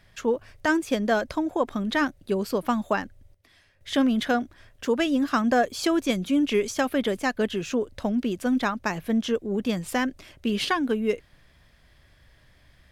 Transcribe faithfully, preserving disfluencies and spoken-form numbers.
除当前的通货膨胀有所放缓。声明称，储备银行的修减均值消费者价格指数同比增长 百分之五点三， 比上个月